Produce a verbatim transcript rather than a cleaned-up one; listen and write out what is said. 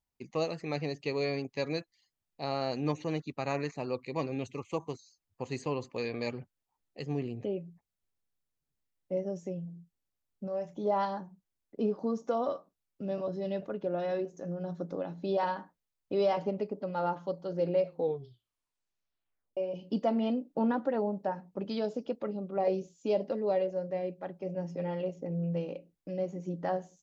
y todas las imágenes que veo en internet ah, no son equiparables a lo que, bueno, nuestros ojos por sí solos pueden verlo. Es muy lindo. Sí, eso sí. No, es que ya, y justo me emocioné porque lo había visto en una fotografía y veía gente que tomaba fotos de lejos. Eh, y también una pregunta, porque yo sé que, por ejemplo, hay ciertos lugares donde hay parques nacionales en donde necesitas